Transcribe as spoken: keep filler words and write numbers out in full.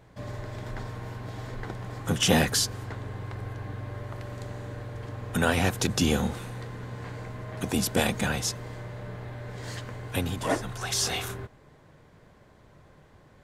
Look, Jax. When I have to deal with these bad guys, I need you someplace safe.